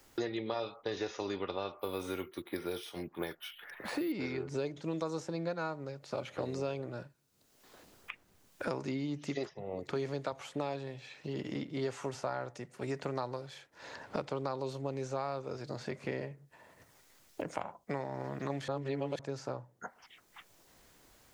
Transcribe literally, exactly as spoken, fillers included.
animado, tens essa liberdade para fazer o que tu quiseres, são bonecos. Sim, uh, o desenho tu não estás a ser enganado, né? Tu sabes que é um desenho, né? Ali, tipo, estou a inventar personagens e, e, e a forçar, tipo, e a torná-las a torná-las humanizadas e não sei o quê. Epá, não, não me chamamos nenhuma atenção.